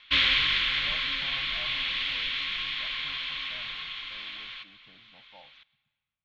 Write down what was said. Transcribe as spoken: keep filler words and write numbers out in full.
Not upon our employees to do that personal standard, though with the occasional fault.